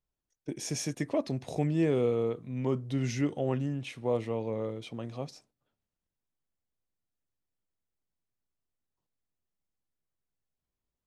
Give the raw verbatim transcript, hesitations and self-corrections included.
C'est- C'était quoi ton premier euh, mode de jeu en ligne, tu vois, genre euh, sur Minecraft?